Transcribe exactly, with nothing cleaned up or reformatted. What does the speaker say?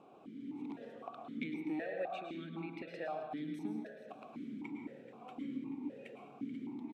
Is that what you want me to tell Vincent?